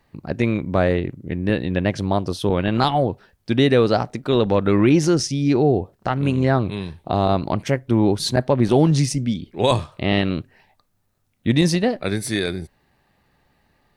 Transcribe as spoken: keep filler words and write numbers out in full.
I think by in the, in the next month or so. And then now, today there was an article about the Razer C E O, Tan mm, Ming Yang, mm. um, on track to snap up his own G C B. Wow. And you didn't see that? I didn't see it. I didn't.